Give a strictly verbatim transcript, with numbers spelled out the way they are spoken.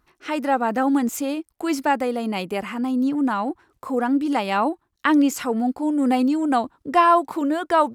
हायद्राबादाव मोनसे कुइज बादायलायनाय देरहानायनि उनाव खौरां बिलाइआव आंनि सावमुंखौ नुनायनि उनाव गावखौनो गाव